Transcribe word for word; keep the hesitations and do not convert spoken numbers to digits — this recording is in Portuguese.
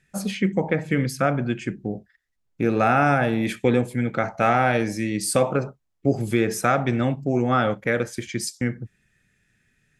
assistir qualquer filme, sabe? Do tipo, ir lá e escolher um filme no cartaz e só pra, por ver, sabe? Não por um, ah, eu quero assistir esse filme.